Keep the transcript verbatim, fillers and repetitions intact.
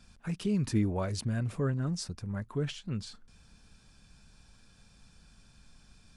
I came to you, wise man, for an answer to my questions.